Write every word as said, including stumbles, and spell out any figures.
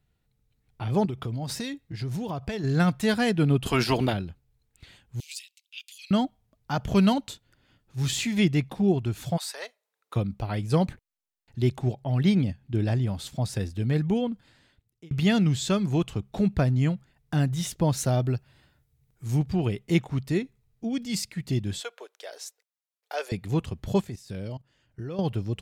Avant de commencer, je vous rappelle l'intérêt de notre journal. Vous êtes apprenant, apprenante, vous suivez des cours de français, comme par exemple les cours en ligne de l'Alliance française de Melbourne, eh bien nous sommes votre compagnon indispensable. Vous pourrez écouter ou discuter de ce podcast avec votre professeur lors de votre